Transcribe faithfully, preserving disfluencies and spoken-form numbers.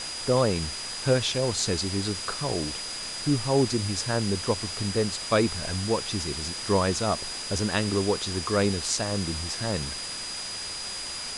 Dying, Herschel says it is of cold, who holds in his hand the drop of condensed vapour and watches it as it dries up, as an angler watches a grain of sand in his hand.